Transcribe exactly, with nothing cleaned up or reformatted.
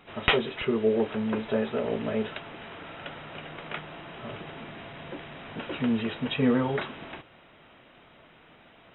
I suppose it's true of all of them these days. They're all made of the flimsiest materials.